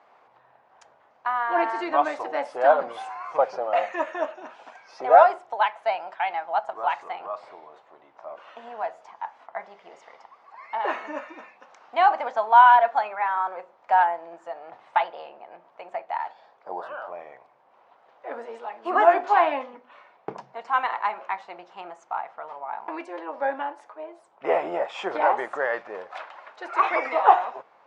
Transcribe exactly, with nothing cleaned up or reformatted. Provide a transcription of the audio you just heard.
Um, Wanted to do the Russell. most of their stuff. Yeah, just flexing my... See they were that? always flexing, kind of. Lots of Russell, flexing. Russell was pretty tough. He was tough. Our D P was very tough. Um, no, but there was a lot of playing around with guns and fighting and things like that. It wasn't wow. playing. It was, he's like, he no wasn't playing. No, Tom, I, I actually became a spy for a little while. Can we do a little romance quiz? Yeah, yeah, sure. Yes. That would be a great idea. Just a quick one.